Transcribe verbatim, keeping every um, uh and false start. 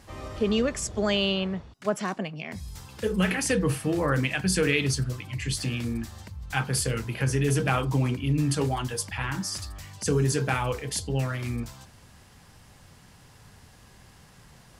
Can you explain what's happening here? Like I said before, I mean, episode eight is a really interesting episode because it is about going into Wanda's past. So it is about exploring